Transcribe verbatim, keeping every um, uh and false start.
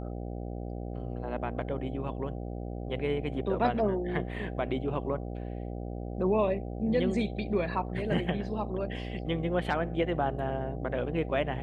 Ừ, là, là bạn bắt đầu đi du học luôn. Nhân cái cái dịp Tôi đó bắt bạn đầu bạn đi du học luôn. Đúng rồi, nhân Nhưng dịp bị đuổi học nên là mình đi du học luôn. nhưng nhưng mà sau bên kia thì bạn à, bạn ở với người quen à